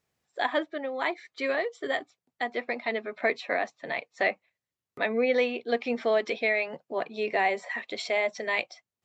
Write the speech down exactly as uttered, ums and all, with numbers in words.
a husband and wife duo, so that's a different kind of approach for us tonight. So I'm really looking forward to hearing what you guys have to share tonight.